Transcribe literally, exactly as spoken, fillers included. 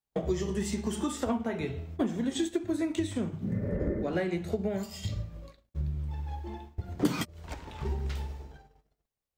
Aujourd'hui c'est couscous, ferme ta gueule. Je voulais juste te poser une question. Voilà, il est trop bon, hein.